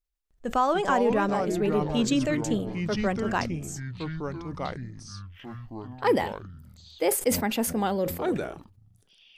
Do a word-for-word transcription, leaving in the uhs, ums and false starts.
The following audio drama is rated P G thirteen for parental guidance. Hi there, this is Francesca Mylord Ford. Hi there.